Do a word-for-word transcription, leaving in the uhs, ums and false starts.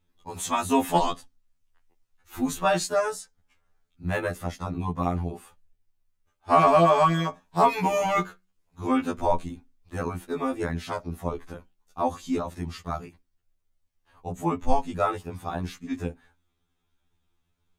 Und zwar sofort. Fußballstars? Mehmet verstand nur Bahnhof. Ha, ha, ha, Hamburg, grölte Porky, der Ulf immer wie ein Schatten folgte, auch hier auf dem Sparri. Obwohl Porky gar nicht im Verein spielte,